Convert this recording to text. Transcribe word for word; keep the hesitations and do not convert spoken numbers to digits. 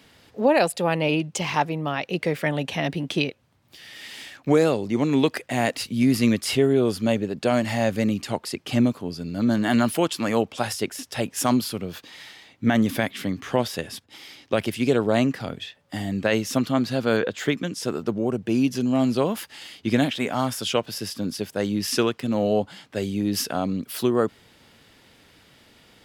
What else do I need to have in my eco-friendly camping kit? Well, you want to look at using materials maybe that don't have any toxic chemicals in them. And, and unfortunately, all plastics take some sort of manufacturing process. Like if you get a raincoat and they sometimes have a, a treatment so that the water beads and runs off, you can actually ask the shop assistants if they use silicone or they use um, fluoro.